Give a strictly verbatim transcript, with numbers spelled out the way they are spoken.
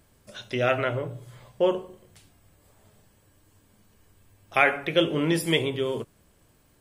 हथियार ना हो। और आर्टिकल उन्नीस में ही जो